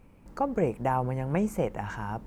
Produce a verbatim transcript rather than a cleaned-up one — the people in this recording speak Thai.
ก็เบรกดาวน์มันยังไม่เสร็จอะครับ